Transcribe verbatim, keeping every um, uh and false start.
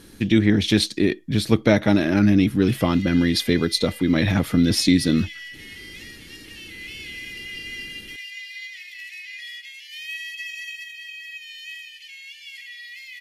to do here is just it, just look back on on any really fond memories, favorite stuff we might have from this season.